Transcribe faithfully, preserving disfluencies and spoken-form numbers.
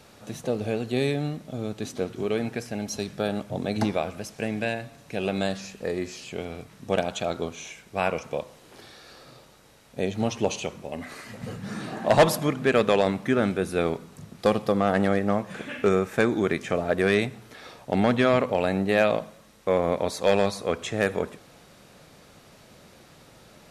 Tisztelt Hölgyeim, tisztelt Uraim, köszönöm szépen a meghívást Veszprémbe, kellemes és barátságos városba. És most lassabban. A Habsburg Birodalom különböző tartományainak főúri családjai, a magyar, a lengyel, az olasz, a cseh vagy